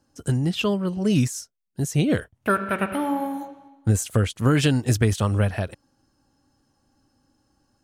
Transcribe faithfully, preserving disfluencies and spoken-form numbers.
initial release is here. This first version is based on Red Hat